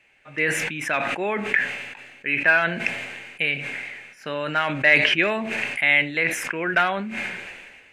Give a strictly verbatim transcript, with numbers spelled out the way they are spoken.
this piece of code, return a. So now back here and let's scroll down